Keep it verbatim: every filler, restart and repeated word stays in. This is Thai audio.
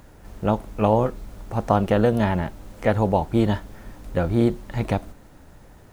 แล้วแล้วพอตอนแกเลิกงานอ่ะแกโทรบอกพี่นะเดี๋ยวพี่ให้แก